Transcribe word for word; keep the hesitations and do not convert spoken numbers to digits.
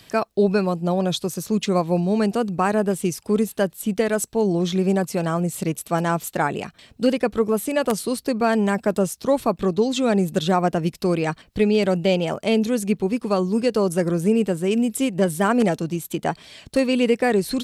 Обемот на она што се случува во моментот бара да се искористат сите расположливи национални средства на Австралија. Додека прогласената состојба на катастрофа продолжува низ државата Викторија, премиерот Даниел Ендрюс ги повикува луѓето од загрозените заедници да заминат од истите. Тој вели дека ресурсите